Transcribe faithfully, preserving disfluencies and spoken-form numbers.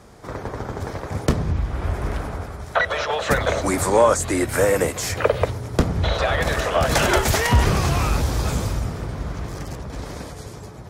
Visual friendly. We've lost the advantage. Target neutralized.